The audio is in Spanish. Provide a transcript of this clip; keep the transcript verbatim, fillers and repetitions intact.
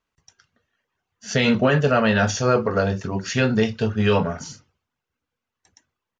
Se encuentra amenazada por la destrucción de estos biomas.